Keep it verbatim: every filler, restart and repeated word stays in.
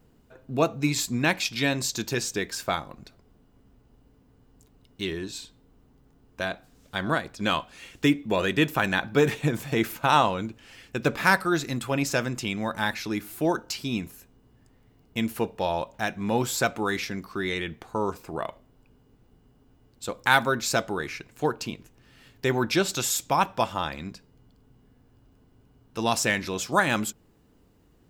what these next-gen statistics found is that I'm right. No, they well, they did find that, but they found that the Packers in twenty seventeen were actually fourteenth in football at most separation created per throw. So average separation, fourteenth. They were just a spot behind the Los Angeles Rams,